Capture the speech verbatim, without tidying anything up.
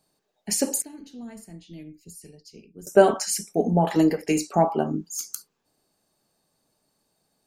A substantial ice engineering facility was built to support modelling of these problems.